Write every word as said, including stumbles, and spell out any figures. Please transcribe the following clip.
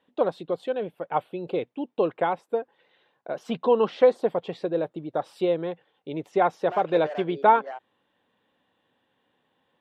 tutta la situazione affinché tutto il cast eh, si conoscesse, facesse delle attività assieme, iniziasse a fare delle attività